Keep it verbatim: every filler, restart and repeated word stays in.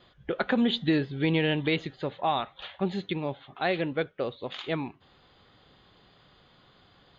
To accomplish this, we need an basics of R, consisting of eigenvectors of M.